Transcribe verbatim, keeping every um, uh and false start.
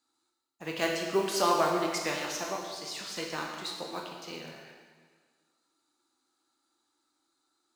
Avec un diplôme sans avoir eu l'expérience avant, c'est sûr, ça a été un plus pour moi qui était... euh,